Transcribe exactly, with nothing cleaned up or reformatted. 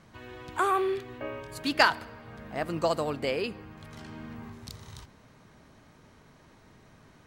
Um... Speak up! I haven't got all day.